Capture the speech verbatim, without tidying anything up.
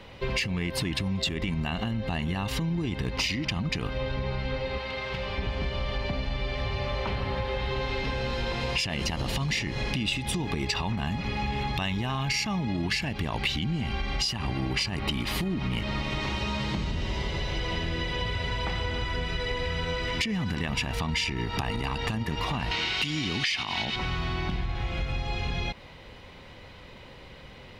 成为最终决定南安板鸭风味的执掌者。晒家的方式必须坐北朝南，板鸭上午晒表皮面，下午晒底腹面。这样的晾晒方式，板鸭干得快，滴油少。